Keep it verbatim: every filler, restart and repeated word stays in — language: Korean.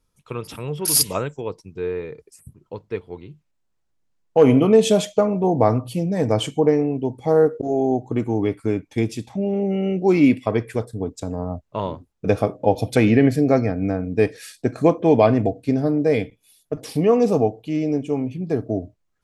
그런 장소도 좀 많을 것 같은데 어때 거기? 어, 인도네시아 식당도 많긴 해. 나시고랭도 팔고, 그리고 왜 그 돼지 통구이 바베큐 같은 거 있잖아. 어, 내가, 어, 갑자기 이름이 생각이 안 나는데, 근데 그것도 많이 먹긴 한데, 두 명에서 먹기는 좀 힘들고,